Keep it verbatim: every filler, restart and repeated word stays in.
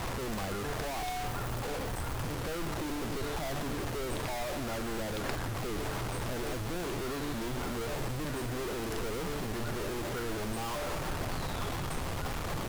a minor plot. The third theme of this passage is our magnetic tape. And again, it is used with the digital illustrator. The digital illustrator will mount